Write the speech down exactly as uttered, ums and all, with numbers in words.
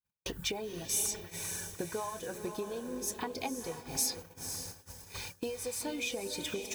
Janus, the god of beginnings and endings. He is associated with